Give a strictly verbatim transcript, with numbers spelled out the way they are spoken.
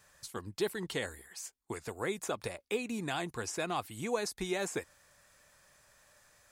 from different carriers with rates up to eighty-nine percent off U S P S and